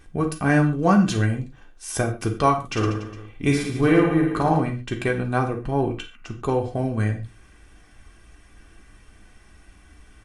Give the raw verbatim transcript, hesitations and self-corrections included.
"What I am wondering," said the doctor, "is where we're going to get another boat to go home in."